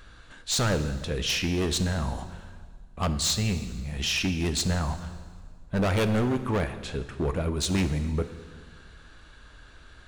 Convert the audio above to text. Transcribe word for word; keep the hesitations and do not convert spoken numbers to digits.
silent as she is now, unseeing as she is now, and I had no regret at what I was leaving, but